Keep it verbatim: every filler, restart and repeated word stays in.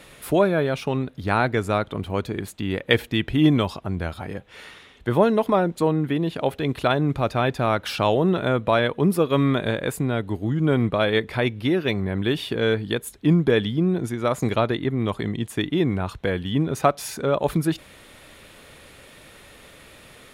Vorher ja schon Ja gesagt und heute ist die F D P noch an der Reihe. Wir wollen noch mal so ein wenig auf den kleinen Parteitag schauen. Äh, bei unserem äh, Essener Grünen, bei Kai Gehring nämlich, äh, jetzt in Berlin. Sie saßen gerade eben noch im I C E nach Berlin. Es hat äh, offensichtlich